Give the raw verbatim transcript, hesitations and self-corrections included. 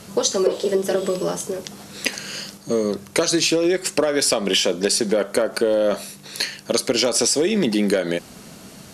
Коштом, який він заробив власне. Каждый человек вправе сам решать для себя, как распоряжаться своими деньгами.